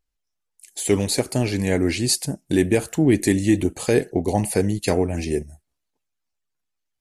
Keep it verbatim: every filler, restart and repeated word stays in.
Selon certains généalogistes, les Berthoud étaient liés de près aux grandes familles carolingiennes.